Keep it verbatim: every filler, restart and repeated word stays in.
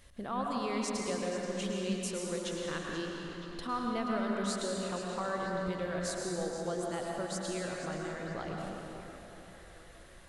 In all the years together, which he made so rich and happy, Tom never understood how hard and bitter a school was that first year of my married life.